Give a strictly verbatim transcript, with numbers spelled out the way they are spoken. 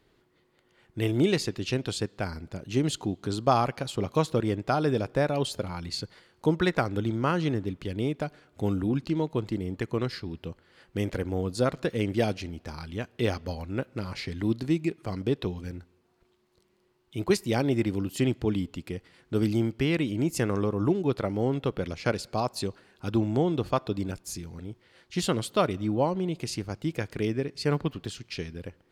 Nel millesettecentosettanta James Cook sbarca sulla costa orientale della Terra Australis, completando l'immagine del pianeta con l'ultimo continente conosciuto, mentre Mozart è in viaggio in Italia e a Bonn nasce Ludwig van Beethoven. In questi anni di rivoluzioni politiche, dove gli imperi iniziano il loro lungo tramonto per lasciare spazio ad un mondo fatto di nazioni, ci sono storie di uomini che si fatica a credere siano potute succedere.